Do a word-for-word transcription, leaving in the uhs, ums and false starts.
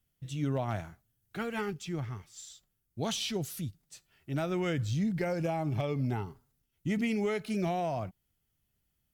to Uriah, go down to your house, wash your feet. In other words, you go down home now. You've been working hard.